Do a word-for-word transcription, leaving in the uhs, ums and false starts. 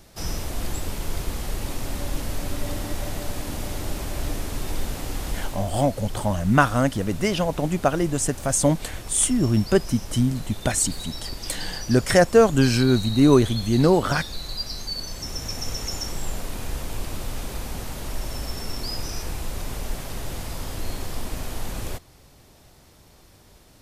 En rencontrant un marin qui avait déjà entendu parler de cette façon sur une petite île du Pacifique. Le créateur de jeux vidéo Eric Viennot raconte